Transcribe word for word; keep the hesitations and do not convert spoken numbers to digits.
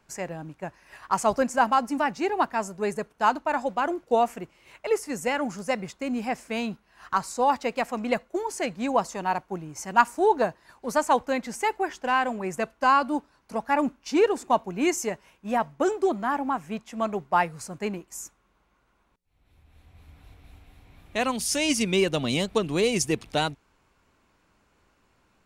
Cerâmica. Assaltantes armados invadiram a casa do ex-deputado para roubar um cofre. Eles fizeram José Bisteni refém. A sorte é que a família conseguiu acionar a polícia. Na fuga, os assaltantes sequestraram o ex-deputado, trocaram tiros com a polícia e abandonaram a vítima no bairro Santa Inês. Eram seis e meia da manhã quando o ex-deputado